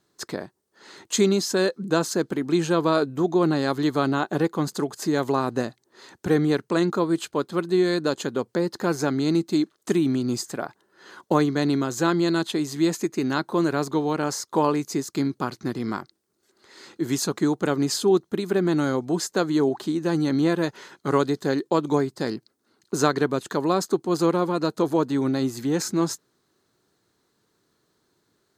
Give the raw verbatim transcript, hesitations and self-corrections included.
Čini se da se približava dugo najavljivana rekonstrukcija vlade. Premijer Plenković potvrdio je da će do petka zamijeniti tri ministra. O imenima zamjena će izvijestiti nakon razgovora s koalicijskim partnerima. Visoki upravni sud privremeno je obustavio ukidanje mjere roditelj-odgojitelj. Zagrebačka vlast upozorava da to vodi u neizvjesnost